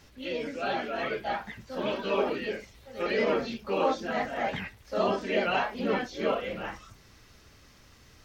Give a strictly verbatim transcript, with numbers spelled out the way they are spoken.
イエスは言われた。その通りです。それを実行しなさい。そうすれば命を得ます。